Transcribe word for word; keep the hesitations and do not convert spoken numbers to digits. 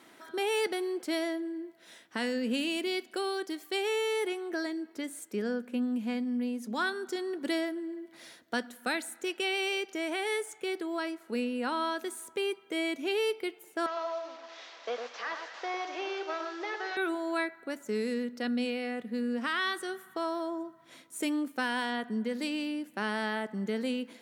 Mabenton, how he did go to fair England to steal King Henry's wanton brinn. But first he gaed to his good wife wi' all the speed that he could throw. The task that he will never work without a mare who has a foal. Sing fadden dilly, fadden dilly,